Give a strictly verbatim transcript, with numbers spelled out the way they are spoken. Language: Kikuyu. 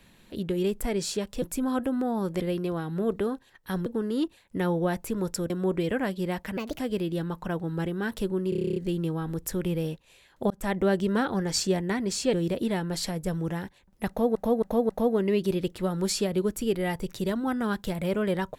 Indo iria itarĩ cia ti maũndũ mothe thĩinĩ wa mũndũ, amũguni na ũgwati mũtũrĩre mũndũ eroragĩra kana thikagĩrĩria makoragwo marĩ ma kĩguni thĩinĩ wa mũtũrĩre. O ta andũ agima ona ciana nĩ cio iria iramacanjamũra, na koguo koguo koguo koguo nĩ wĩigĩrĩrĩki wa mũciari gũtigĩrĩra atĩ kĩrĩa mwana wake arerorera